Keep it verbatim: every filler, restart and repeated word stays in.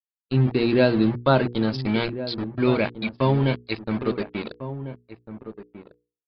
integral de un parque nacional, su flora y fauna están protegidas.